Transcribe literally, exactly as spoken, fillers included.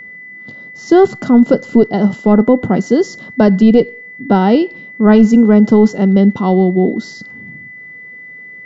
served comfort food at affordable prices but did it by rising rentals and manpower woes